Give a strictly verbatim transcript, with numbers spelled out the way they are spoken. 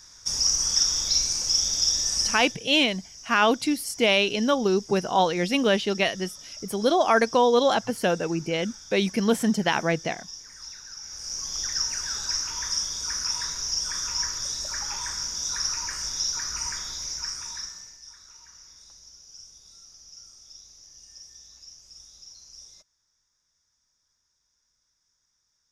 Type in how to stay in the loop with All Ears English. You'll get this. It's a little article, a little episode that we did, but you can listen to that right there.